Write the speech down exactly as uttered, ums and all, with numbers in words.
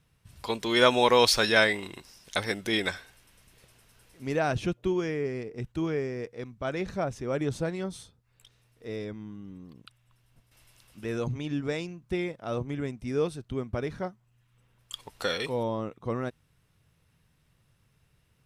con tu vida amorosa ya en Argentina? Mirá, yo estuve, estuve en pareja hace varios años, em, de dos mil veinte a dos mil veintidós estuve en pareja Ok. con, con una